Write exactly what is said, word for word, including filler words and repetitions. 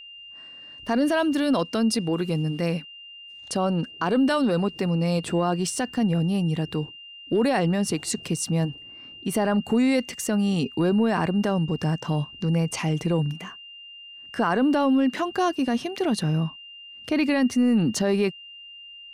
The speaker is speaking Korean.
다른 사람들은 어떤지 모르겠는데 전 아름다운 외모 때문에 좋아하기 시작한 연예인이라도 오래 알면서 익숙해지면 이 사람 고유의 특성이 외모의 아름다움보다 더 눈에 잘 들어옵니다. 그 아름다움을 평가하기가 힘들어져요. 캐리 그란트는 저에게